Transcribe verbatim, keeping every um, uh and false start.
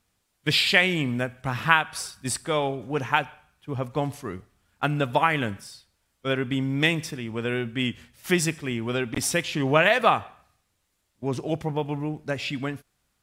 the shame that perhaps this girl would have to have gone through, and the violence, whether it be mentally, whether it be physically, whether it be sexually, whatever, was all probable that she went through.